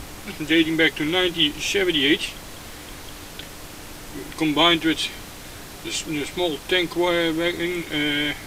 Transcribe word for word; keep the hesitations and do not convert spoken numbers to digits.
dating back to nineteen seventy-eight, combined with the, the small tank wagon uh,